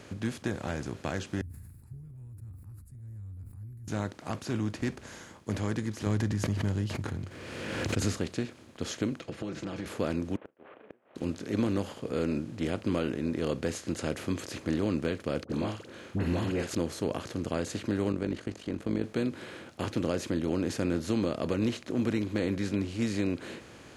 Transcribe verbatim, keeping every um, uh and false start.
Düfte, also Beispiel sagt absolut hip und heute gibt es Leute, die es nicht mehr riechen können. Das ist richtig, das stimmt, obwohl es nach wie vor ein guter und immer noch, die hatten mal in ihrer besten Zeit fünfzig Millionen weltweit gemacht und mhm. machen jetzt noch so achtunddreißig Millionen, wenn ich richtig informiert bin. achtunddreißig Millionen ist ja eine Summe, aber nicht unbedingt mehr in diesen hiesigen